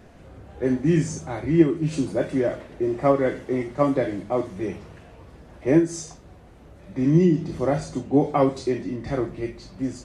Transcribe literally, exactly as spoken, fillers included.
And these are real issues that we are encounter, encountering out there. Hence, the need for us to go out and interrogate these